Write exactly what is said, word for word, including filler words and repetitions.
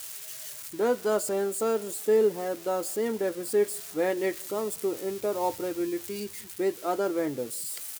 Does the sensor still have the same deficits when it comes to interoperability with other vendors?